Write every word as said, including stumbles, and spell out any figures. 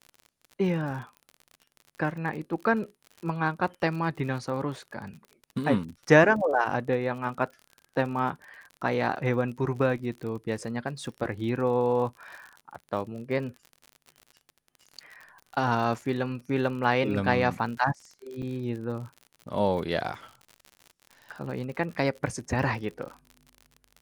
Iya, karena itu kan mengangkat tema dinosaurus kan. Ed Mhm. jaranglah ada yang ngangkat tema kayak hewan purba gitu, biasanya kan superhero atau mungkin eee, film-film lain kayak Film fantasi gitu. Oh, ya. Kalau ini kan kayak bersejarah gitu.